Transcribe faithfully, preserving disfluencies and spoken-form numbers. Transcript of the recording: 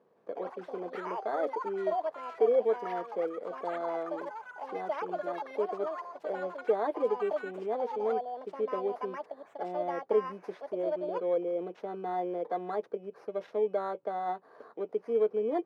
очень сильно привлекает, и переводная цель, это сняться, не знаю, какой-то вот э, в театре, допустим, у меня в основном какие-то очень э, трагические были роли, эмоциональные, там «Мать погибшего солдата», вот такие вот моменты,